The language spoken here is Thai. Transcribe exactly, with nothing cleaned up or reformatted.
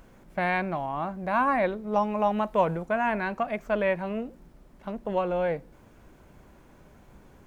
แฟนหนอได้ลองลองมาตรวจดูก็ได้นะก็เอ็กซเรย์ทั้งทั้งตัวเลย